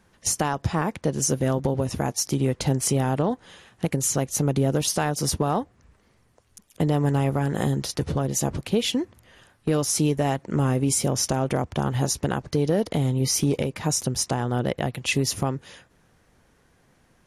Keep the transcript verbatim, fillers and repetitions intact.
style pack that is available with Rat Studio ten Seattle. I can select some of the other styles as well. And then when I run and deploy this application, you'll see that my V C L style dropdown has been updated, and you see a custom style now that I can choose from.